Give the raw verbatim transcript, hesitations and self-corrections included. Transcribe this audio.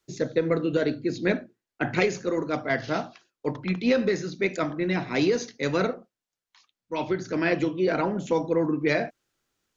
सितंबर दो हज़ार इक्कीस में अट्ठाईस करोड़ का पैट था और टीटीएम बेसिस पे कंपनी ने हाईएस्ट एवर प्रॉफिट्स कमाए जो कि अराउंड सौ करोड़ रुपया है।